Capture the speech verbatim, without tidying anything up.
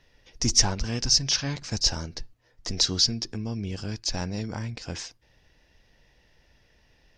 Die Zahnräder sind schräg verzahnt, denn so sind immer mehrere Zähne im Eingriff.